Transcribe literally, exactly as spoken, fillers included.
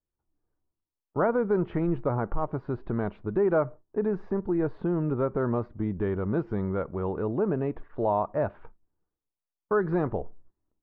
Rather than change the hypothesis to match the data, it is simply assumed that there must be data missing that will eliminate flaw F. For example,